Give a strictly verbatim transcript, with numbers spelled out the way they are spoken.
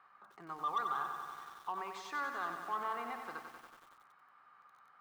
In the lower left, I'll make sure that I'm formatting it for the